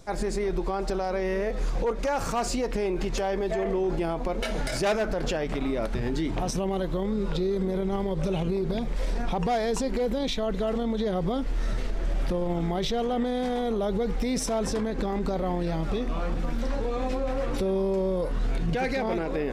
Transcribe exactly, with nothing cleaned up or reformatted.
अरसे से ये दुकान चला रहे हैं और क्या खासियत है इनकी चाय में जो लोग यहाँ पर ज़्यादातर चाय के लिए आते हैं? जी अस्सलाम वालेकुम जी, मेरा नाम अब्दुल हबीब है। हब्बा ऐसे कहते हैं शॉर्टकट में मुझे हब्बा। तो माशाल्लाह मैं लगभग तीस साल से मैं काम कर रहा हूँ यहाँ पे। तो क्या क्या बनाते हैं?